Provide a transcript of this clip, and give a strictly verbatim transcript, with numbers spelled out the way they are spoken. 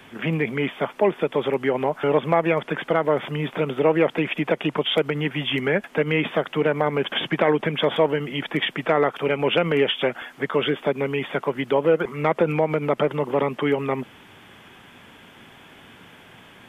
W innych miejscach w Polsce to zrobiono. Rozmawiam w tych sprawach z ministrem zdrowia. W tej chwili takiej potrzeby nie widzimy. Te miejsca, które mamy w szpitalu tymczasowym i w tych szpitalach, które możemy jeszcze wykorzystać na miejsca covidowe, na ten moment na pewno gwarantują nam